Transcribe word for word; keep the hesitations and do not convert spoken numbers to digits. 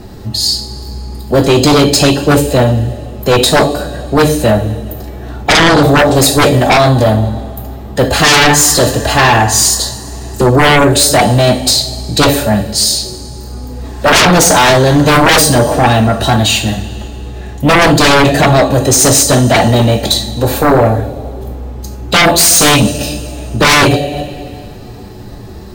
What they didn't take with them, they took with them. All of what was written on them, the past of the past, the words that meant difference. But on this island there was no crime or punishment. No one dared come up with a system that mimicked before. Don't sink, babe.